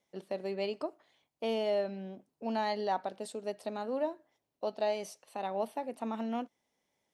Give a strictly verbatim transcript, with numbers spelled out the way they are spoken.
el cerdo ibérico. Em, una es la parte sur de Extremadura, otra es Zaragoza, que está más al norte,